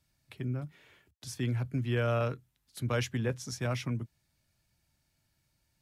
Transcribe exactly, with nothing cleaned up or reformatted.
Kinder. Deswegen hatten wir zum Beispiel letztes Jahr schon